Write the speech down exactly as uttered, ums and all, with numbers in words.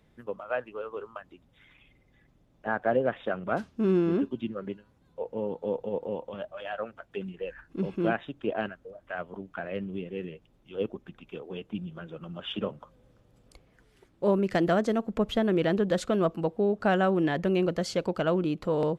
ingoma kandikwaya kuri mandiki akare kashangwa kuti nwambino o o o o o yaronga penirera okashike ana kwatavuru kala enu yerere yoe kupitike wetini manzono moshilongo o mikanda waje no kupopshana milando dashikon wapumba ku kala una dongengo tashia ko kala ulito